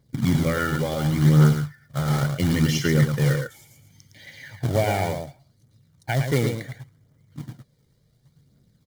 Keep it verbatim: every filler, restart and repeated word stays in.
you learned while you were uh, in ministry up there? Wow. I think